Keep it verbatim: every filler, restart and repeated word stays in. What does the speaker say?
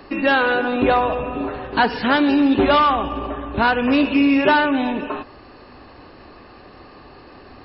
دریا از همینجا پر میگیرم